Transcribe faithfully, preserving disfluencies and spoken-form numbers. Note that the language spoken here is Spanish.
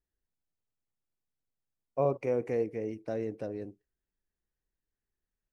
Ok, ok, ok, está bien, está bien.